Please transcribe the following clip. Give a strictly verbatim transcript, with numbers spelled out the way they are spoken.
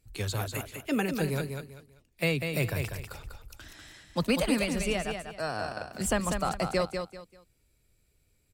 Kiusaa. En mä nyt oikein. Ei, ei kaikkikaan. Mutta miten hyvin sä siedät semmoista, että jout...